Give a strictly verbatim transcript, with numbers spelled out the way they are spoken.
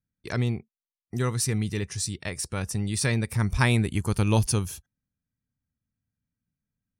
I mean, you're obviously a media literacy expert, and you say in the campaign that you've got a lot of